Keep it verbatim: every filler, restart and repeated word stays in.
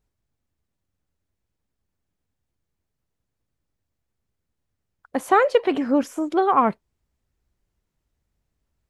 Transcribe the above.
E, Sence peki hırsızlığı art